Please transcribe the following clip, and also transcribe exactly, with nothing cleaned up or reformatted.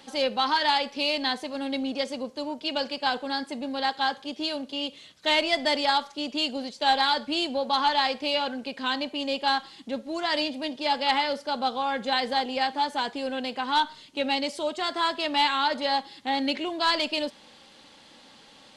से बाहर आए थे। न सिर्फ उन्होंने मीडिया से गुफ्तगू की बल्कि कारकुनान से भी मुलाकात की थी, उनकी खैरियत दरियाफ्त की थी। गुज़िश्ता रात भी वो बाहर आए थे और उनके खाने पीने का जो पूरा अरेंजमेंट किया गया है उसका बगौर जायजा लिया था। साथ ही उन्होंने कहा कि मैंने सोचा था कि मैं आज निकलूंगा लेकिन